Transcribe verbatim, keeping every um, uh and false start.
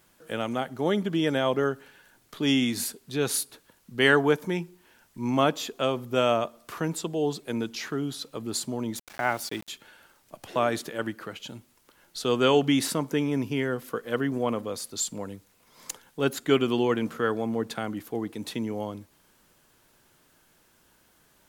and I'm not going to be an elder, please just bear with me. Much of the principles and the truths of this morning's passage applies to every Christian. So there will be something in here for every one of us this morning. Let's go to the Lord in prayer one more time before we continue on.